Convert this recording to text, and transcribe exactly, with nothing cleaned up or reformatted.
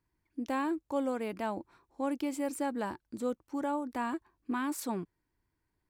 दा कल'रेद'आव हर गेजेर जाब्ला ज'धपुराव दा मा सम?